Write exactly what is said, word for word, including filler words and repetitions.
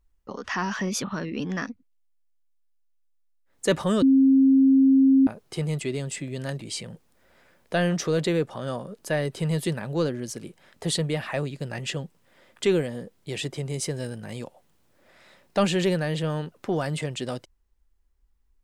他很喜欢云南。在朋友天天决定去云南旅行，当然除了这位朋友，在天天最难过的日子里，他身边还有一个男生，这个人也是天天现在的男友。当时这个男生不完全知道